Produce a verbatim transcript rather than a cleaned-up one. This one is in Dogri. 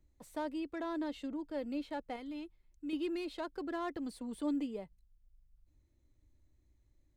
क्लासा गी पढ़ाना शुरू करने शा पैह्लें मिगी म्हेशा घबराट मसूस होंदी ऐ।